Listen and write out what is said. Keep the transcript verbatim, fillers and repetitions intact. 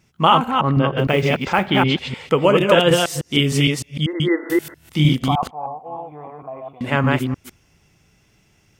markup on the, the basic package, but what it does is, is you give the platform all your information, how much